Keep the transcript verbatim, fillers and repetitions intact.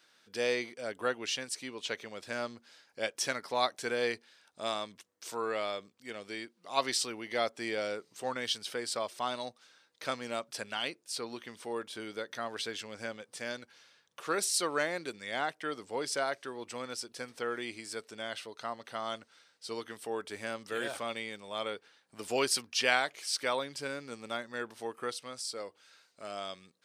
day. Uh, Greg Wyshynski, we'll check in with him at ten o'clock today. Um, for, uh, you know, the obviously we got the uh, Four Nations Face-Off final coming up tonight, so looking forward to that conversation with him at ten. Chris Sarandon, the actor, the voice actor, will join us at ten thirty. He's at the Nashville Comic-Con, so looking forward to him. Very yeah. funny, and a lot of the voice of Jack Skellington in The Nightmare Before Christmas. So um,